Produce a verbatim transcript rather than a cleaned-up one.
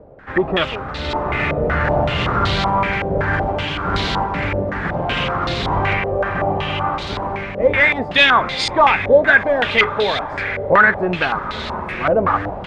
Be careful. Aliens down! Scott, hold that barricade for us. Hornets inbound. Light them up.